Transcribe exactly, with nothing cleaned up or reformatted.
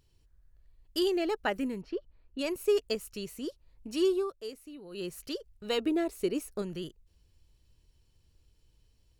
ఈ నెల పది నుంచి ఎన్సీఎస్టీసీ జూయూఏసీఓఎస్టీ వెబినార్ సిరీస్ ఉంది.